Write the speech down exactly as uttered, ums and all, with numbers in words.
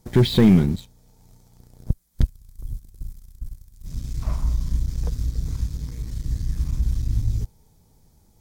Doctor Siemens.